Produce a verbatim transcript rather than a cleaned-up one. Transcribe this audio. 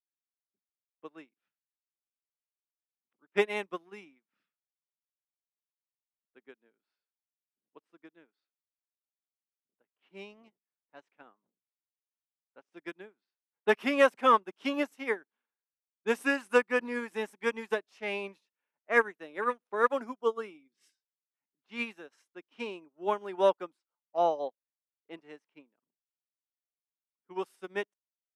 believe. Repent and believe the good news. What's the good news? The King has come. That's the good news. The King has come. The King is here. This is the good news, and it's the good news that changed everything. Everyone, for everyone who believes, Jesus, the King, warmly welcomes all into his kingdom, who will submit